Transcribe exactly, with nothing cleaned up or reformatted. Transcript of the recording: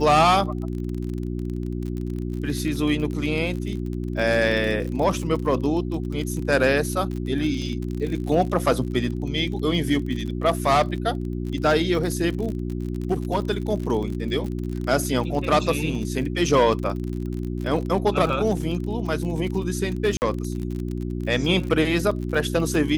lá, preciso ir no cliente, é, mostro o meu produto, o cliente se interessa, ele, ele compra, faz um pedido comigo, eu envio o pedido para a fábrica e daí eu recebo por quanto ele comprou, entendeu? Mas assim, é um Entendi. contrato assim, C N P J. É um, é um contrato uhum. com vínculo, mas um vínculo de C N P J, assim. É minha empresa prestando serviço